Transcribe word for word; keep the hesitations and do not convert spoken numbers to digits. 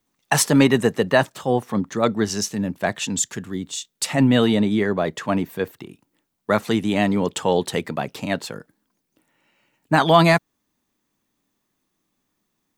estimated that the death toll from drug-resistant infections could reach ten million a year by twenty fifty, roughly the annual toll taken by cancer. Not long after